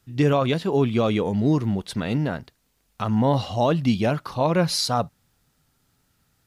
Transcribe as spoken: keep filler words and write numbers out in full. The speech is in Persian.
درایت اولیای امور مطمئنند، اما حال دیگر کار از صبر.